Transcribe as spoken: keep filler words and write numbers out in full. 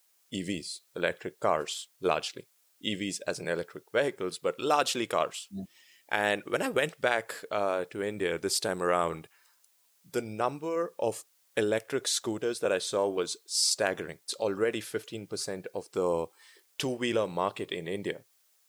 E Vs, electric cars, largely. E Vs as in electric vehicles, but largely cars. Mm. And when I went back uh, to India this time around, the number of electric scooters that I saw was staggering. It's already fifteen percent of the two-wheeler market in India.